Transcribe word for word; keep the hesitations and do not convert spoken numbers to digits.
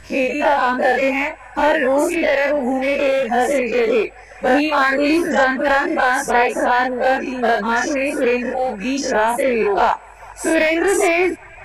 खेती का काम करते हैं, हर रोज की तरह वो घूमने के लिए घर से निकले थे। वहीं मानपुरी सुजानपुरा के पास बाइक सवार होकर तीन बदमाशों ने सुरेंद्र को बीच रास्ते में रोका। सुरेंद्र से